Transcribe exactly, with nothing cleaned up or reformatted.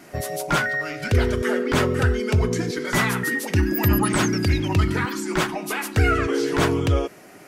You got to pack me up, pack me no attention. That's happy when you're born and raised in the beat on the couch, still come back.